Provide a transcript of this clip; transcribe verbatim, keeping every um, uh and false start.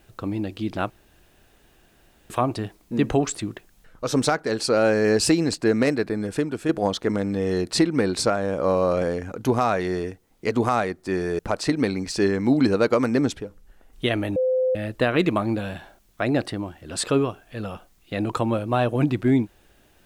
komme ind og give et nap frem til. Mm. Det er positivt. Og som sagt, altså senest mandag den femte februar skal man øh, tilmelde sig, og øh, du har øh, ja, du har et øh, par tilmeldingsmuligheder. Hvad gør man nemmest, Per? Jamen, øh, der er rigtig mange, der ringer til mig, eller skriver, eller ja, nu kommer jeg meget rundt i byen.